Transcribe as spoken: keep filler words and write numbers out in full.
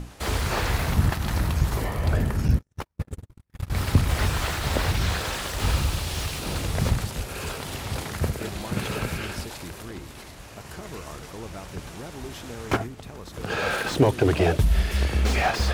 Smoked him again. Yes.